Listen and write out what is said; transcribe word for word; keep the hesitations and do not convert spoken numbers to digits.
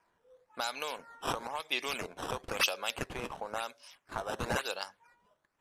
ممنون. شماها بیرونین. صبح تا شب. من که توی خونم خبری ندارم.